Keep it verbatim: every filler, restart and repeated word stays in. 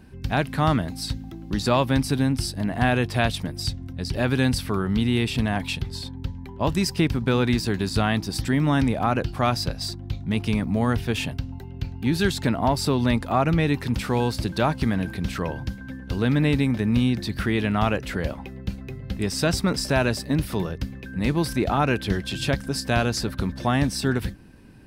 Add comments, resolve incidents, and add attachments as evidence for remediation actions. All these capabilities are designed to streamline the audit process, making it more efficient. Users can also link automated controls to documented control, eliminating the need to create an audit trail. The Assessment Status Infolet enables the auditor to check the status of compliance certification